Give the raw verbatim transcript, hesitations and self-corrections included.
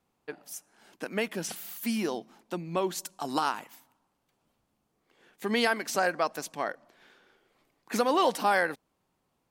that make us feel the most alive. For me, I'm excited about this part because I'm a little tired of